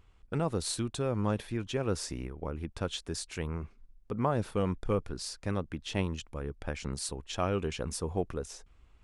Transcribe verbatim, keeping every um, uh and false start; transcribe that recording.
Another suitor might feel jealousy while he touched this string, but my firm purpose cannot be changed by a passion so childish and so hopeless.